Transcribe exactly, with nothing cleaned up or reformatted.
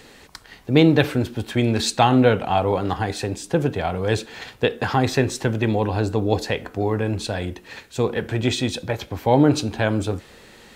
The main difference between the standard Arrow and the high sensitivity Arrow is that the high sensitivity model has the Wotec board inside, so it produces better performance in terms of